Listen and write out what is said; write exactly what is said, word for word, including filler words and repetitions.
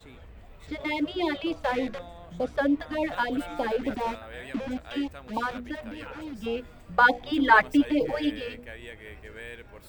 चनैनी आह्ली साइड बसंतगढ़ आह्ली साइड दा बाकी मानसर दी होई गे बाकी लाटी ते होई गे